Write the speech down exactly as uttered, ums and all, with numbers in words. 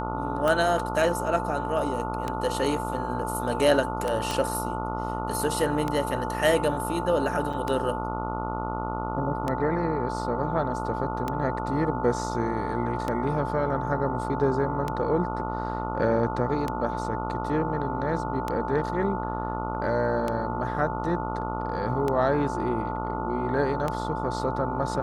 وانا كنت عايز اسالك عن رايك، انت شايف ان في مجالك الشخصي السوشيال ميديا كانت حاجه مفيده ولا حاجه مضره؟ انا في مجالي الصراحة انا استفدت منها كتير، بس اللي يخليها فعلا حاجة مفيدة زي ما انت قلت آه طريقة بحثك. كتير من الناس بيبقى داخل آه محدد آه هو عايز ايه، ويلاقي نفسه خاصة مثلا